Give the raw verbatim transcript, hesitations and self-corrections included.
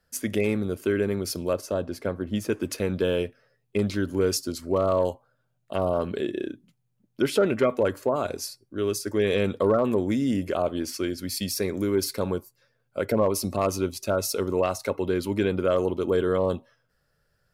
It's the game in the third inning with some left side discomfort. He's hit the ten-day injured list as well. Um, it, they're starting to drop like flies, realistically. And around the league, obviously, as we see Saint Louis come with uh, come out with some positive tests over the last couple of days. We'll get into that a little bit later on.